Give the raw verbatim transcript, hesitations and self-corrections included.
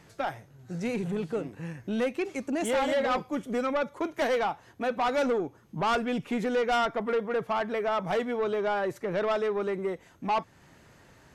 है जी बिल्कुल, लेकिन इतने ये, सारे ये आप कुछ दिनों बाद खुद कहेगा मैं पागल हूँ, बाल बिल खींच लेगा, कपड़े उपड़े फाड़ लेगा, भाई भी बोलेगा, इसके घर वाले बोलेंगे, माँ